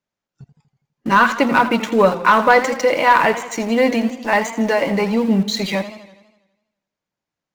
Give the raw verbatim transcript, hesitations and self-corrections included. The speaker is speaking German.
Nach dem Abitur arbeitete er als Zivildienstleistender in der Jugendpsychiatrie.